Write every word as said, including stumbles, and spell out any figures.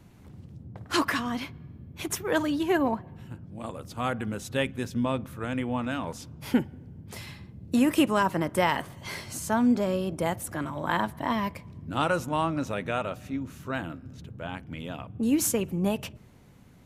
Oh God, it's really you. Well, it's hard to mistake this mug for anyone else. You keep laughing at death. Someday, death's gonna laugh back. Not as long as I got a few friends to back me up. You saved Nick